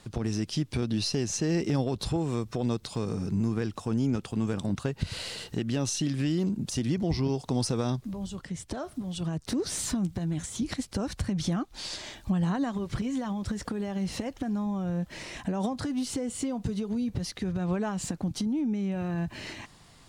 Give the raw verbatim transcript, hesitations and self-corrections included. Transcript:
pour les équipes du C S C. Et on retrouve pour notre nouvelle chronique, notre nouvelle rentrée, eh bien Sylvie. Sylvie, bonjour, comment ça va ? Bonjour Christophe, bonjour à tous. Ben merci Christophe, très bien. Voilà, la reprise, la rentrée scolaire est faite. Maintenant, euh, alors rentrée du C S C, on peut dire oui parce que ben voilà, ça continue, mais euh,